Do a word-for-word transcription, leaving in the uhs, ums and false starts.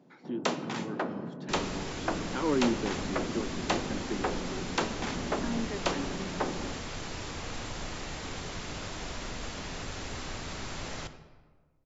do the power of technology. How are you guys doing? I'm good, thank you.